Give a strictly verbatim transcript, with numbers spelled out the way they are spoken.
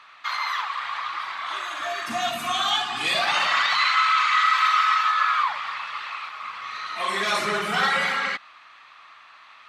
Okay, guys, we're ready.